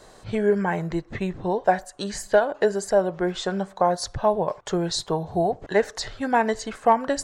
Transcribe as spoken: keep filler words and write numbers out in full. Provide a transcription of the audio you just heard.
He reminded people that Easter is a celebration of God's power to restore hope, lift humanity from despair,